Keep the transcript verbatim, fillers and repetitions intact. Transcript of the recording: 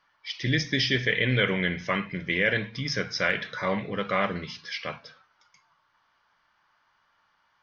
Stilistische Veränderungen fanden während dieser Zeit kaum oder gar nicht statt.